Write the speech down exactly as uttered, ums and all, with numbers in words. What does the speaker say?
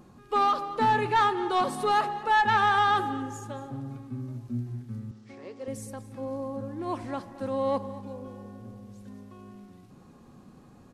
postergando su esperanza, regresa por los rastrojos